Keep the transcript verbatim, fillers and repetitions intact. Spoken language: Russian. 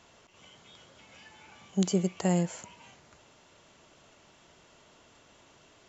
девитаев